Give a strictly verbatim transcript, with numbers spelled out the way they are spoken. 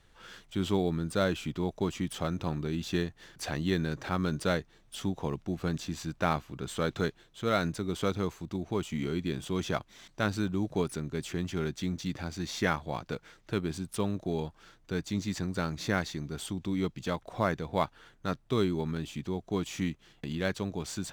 就是说我们在许多过去传统的一些产业呢，他们在出口的部分其实大幅的衰退，虽然这个衰退幅度或许有一点缩小，但是如果整个全球的经济它是下滑的，特别是中国的经济成长下行的速度又比较快的话，那对于我们许多过去依赖中国市场